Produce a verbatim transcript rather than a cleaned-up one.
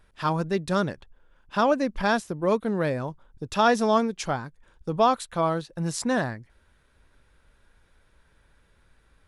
How had they done it? How had they passed the broken rail, the ties along the track, the boxcars, and the snag?